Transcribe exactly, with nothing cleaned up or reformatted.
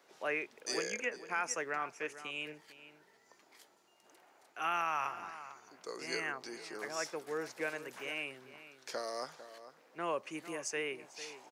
Like, when you get past, like, round fifteen... Ah, Those damn. Ridiculous. I got, like, the worst gun in the game. Car? No, a P P S H.